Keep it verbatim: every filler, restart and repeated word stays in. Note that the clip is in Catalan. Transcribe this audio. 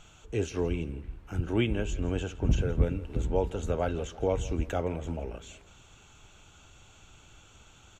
És roïn. En ruïnes només es conserven les voltes davall les quals s'ubicaven les moles.